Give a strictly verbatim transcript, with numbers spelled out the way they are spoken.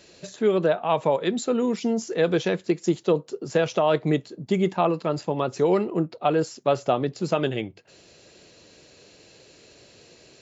Geschäftsführer der A V M Solutions. Er beschäftigt sich dort sehr stark mit digitaler Transformation und alles, was damit zusammenhängt.